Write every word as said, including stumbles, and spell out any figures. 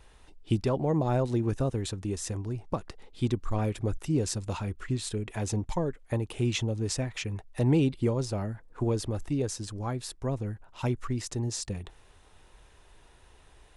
He dealt more mildly with others of the assembly, but he deprived Matthias of the high priesthood as in part an occasion of this action, and made Joazar, who was Matthias's wife's brother, high priest in his stead.